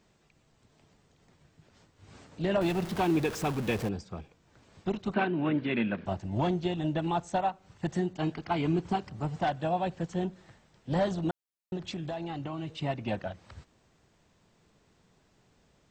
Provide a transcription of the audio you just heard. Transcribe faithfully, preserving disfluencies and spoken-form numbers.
ሌላው የብርቱካን ሚደቅሳ ጉዳይ ተነስቷል ብርቱካን ወንጀል የለባትም ወንጀል እንደማትሰራ ፍትህን ጠንቅቃ የምታቅ በፍትህ አደባባይ ፍትህን ለህዝብ ምችል ዳኛ እንደሆነች ያድግ ያቃል